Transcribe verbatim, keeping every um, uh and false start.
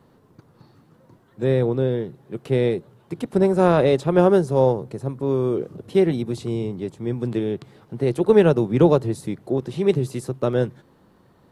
네, 오늘 이렇게 뜻깊은 행사에 참여하면서 이렇게 산불 피해를 입으신 이제 주민분들한테 조금이라도 위로가 될 수 있고 또 힘이 될 수 있었다면